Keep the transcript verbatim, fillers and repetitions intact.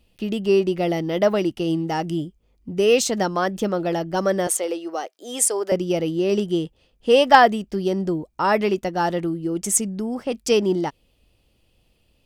ಕಿಡಿಗೇಡಿಗಳ ನಡವಳಿಕೆಯಿಂದಾಗಿ ದೇಶದ ಮಾಧ್ಯಮಗಳ ಗಮನ ಸೆಳೆಯುವ ಈ ಸೋದರಿಯರ ಏಳಿಗೆ ಹೇಗಾದೀತು ಎಂದು ಆಡಳಿತಗಾರರು ಯೋಚಿಸಿದ್ದೂ ಹೆಚ್ಚೇನಿಲ್ಲ.